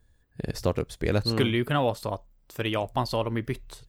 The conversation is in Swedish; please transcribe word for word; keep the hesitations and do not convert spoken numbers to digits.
starta upp spelet. Mm. Skulle ju kunna vara så att för i Japan så har de ju bytt